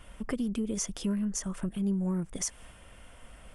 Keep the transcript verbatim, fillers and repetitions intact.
What could he do to secure himself from any more of this?